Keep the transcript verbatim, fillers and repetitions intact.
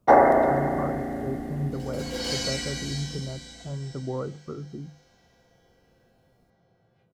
By creating the web, the better the internet and the world will be.